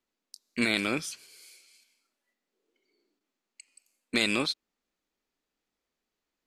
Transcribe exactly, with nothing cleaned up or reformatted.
menos, menos,